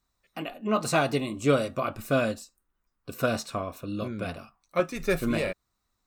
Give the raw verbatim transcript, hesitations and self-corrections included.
And not to say I didn't enjoy it, but I preferred the first half a lot mm. better. I did definitely, yeah.